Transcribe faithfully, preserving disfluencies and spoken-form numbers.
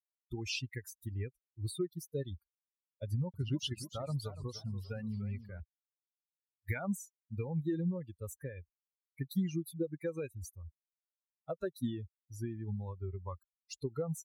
Тощий, как скелет, высокий старик, одиноко живший в старом заброшенном здании маяка. Ганс? Да он еле ноги таскает. Какие же у тебя доказательства? А такие, заявил молодой рыбак, что Ганс